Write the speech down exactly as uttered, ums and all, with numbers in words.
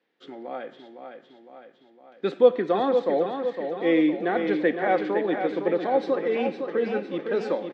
Lives. This book is also a not just a pastoral epistle, but it's also a prison epistle.